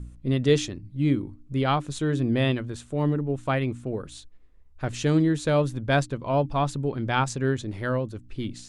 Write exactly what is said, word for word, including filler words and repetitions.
In addition, you, the officers and men of this formidable fighting force, have shown yourselves the best of all possible ambassadors and heralds of peace.